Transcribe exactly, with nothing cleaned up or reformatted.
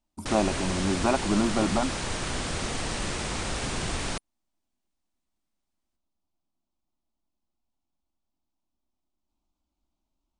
بالنسبه لك يعني، بالنسبه لك وبالنسبه للبنك.